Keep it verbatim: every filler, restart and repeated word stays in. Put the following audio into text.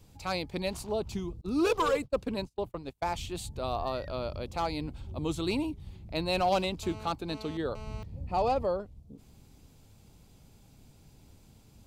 Italian peninsula to liberate the peninsula from the fascist uh, uh, uh, Italian uh, Mussolini, and then on into continental Europe. However,